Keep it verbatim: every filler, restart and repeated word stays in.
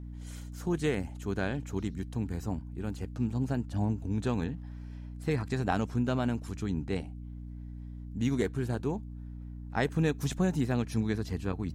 소재, 조달, 조립, 유통, 배송 이런 제품 생산 정원 공정을 세계 각지에서 나눠 분담하는 구조인데 미국 애플사도 아이폰의 구십 퍼센트 이상을 중국에서 제조하고